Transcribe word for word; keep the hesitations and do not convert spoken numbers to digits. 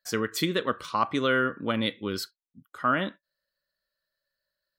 So there were two that were popular when it was current.